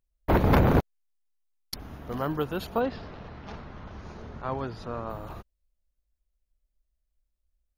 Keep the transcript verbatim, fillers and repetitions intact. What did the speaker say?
Remember this place? I was, uh...